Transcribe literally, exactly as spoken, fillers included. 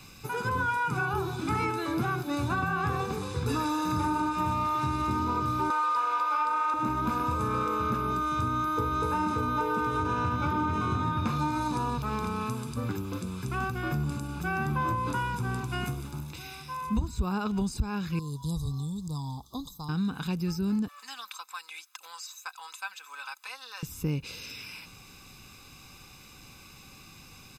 Bonsoir, bonsoir et bienvenue dans Ondes Femmes, Radio Zone quatre-vingt-treize point huit. Ondes Femmes, je vous le rappelle, c'est